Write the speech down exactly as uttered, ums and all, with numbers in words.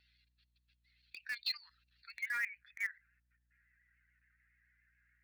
Пикачу, выбираю тебя.